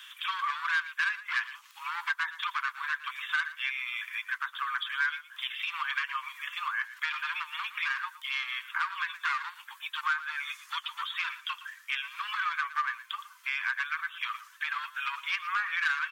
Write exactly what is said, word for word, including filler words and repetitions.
Nosotros ahora a mitad de este año, un nuevo catastro para poder actualizar el, el catastro nacional que hicimos el año dos mil diecinueve, pero tenemos muy claro que ha aumentado un poquito más del ocho por ciento el número de campamentos eh, acá en la región, pero lo que es más grave